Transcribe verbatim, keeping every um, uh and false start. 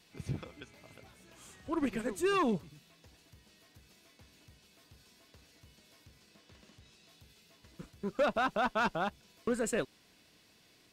What are we gonna do? What does that say?